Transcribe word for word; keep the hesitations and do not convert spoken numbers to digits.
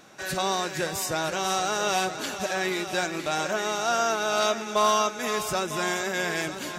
تاج سرم ای دلبرم ما میسازیم